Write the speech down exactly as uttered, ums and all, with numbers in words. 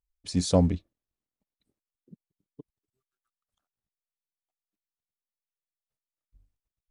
apocalipsis zombie.